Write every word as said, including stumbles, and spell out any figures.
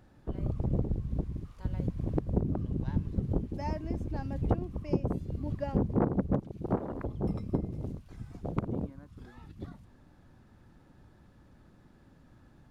Talai. Bad list number two, face. Mugam.